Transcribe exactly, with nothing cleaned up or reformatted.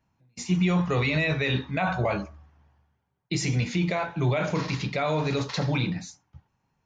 El municipio proviene del náhuatl y significa "lugar fortificado de los chapulines".